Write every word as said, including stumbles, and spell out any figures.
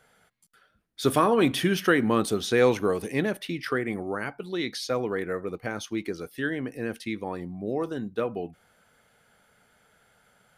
So following two straight months of sales growth, N F T trading rapidly accelerated over the past week as Ethereum N F T volume more than doubled